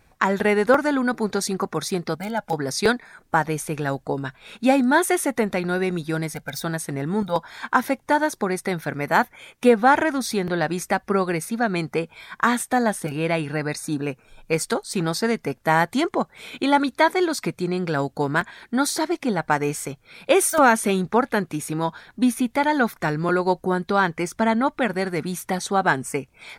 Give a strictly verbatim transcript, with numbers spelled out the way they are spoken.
Alrededor del uno punto cinco por ciento de la población padece glaucoma y hay más de setenta y nueve millones de personas en el mundo afectadas por esta enfermedad que va reduciendo la vista progresivamente hasta la ceguera irreversible. Esto si no se detecta a tiempo. Y la mitad de los que tienen glaucoma no sabe que la padece. Eso hace importantísimo visitar al oftalmólogo cuanto antes para no perder de vista su avance.